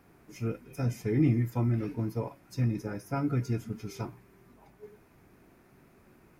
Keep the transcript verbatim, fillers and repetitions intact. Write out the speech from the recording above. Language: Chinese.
是在水领域方面的工作建立在三个基础之上。